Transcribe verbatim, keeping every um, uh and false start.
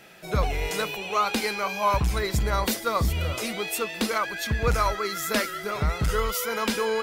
Left a rock in a hard place, now I'm stuck. Even took you out, but you would always act up. Girl said I'm doing